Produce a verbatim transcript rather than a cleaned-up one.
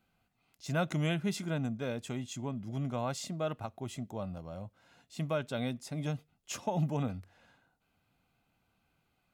지난 금요일 회식을 했는데 저희 직원 누군가와 신발을 바꿔 신고 왔나 봐요. 신발장에 생전 처음 보는